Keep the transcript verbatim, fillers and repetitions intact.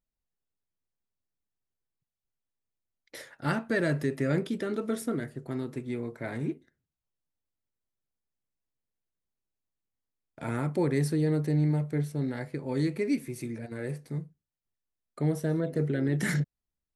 Ah, espérate, te van quitando personajes cuando te equivocas, ¿eh? Ah, por eso ya no tenéis más personajes. Oye, qué difícil ganar esto. ¿Cómo se llama este planeta?